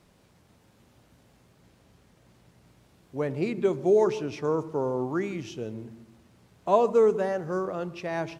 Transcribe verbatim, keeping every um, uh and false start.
when he divorces her for a reason other than her unchastity,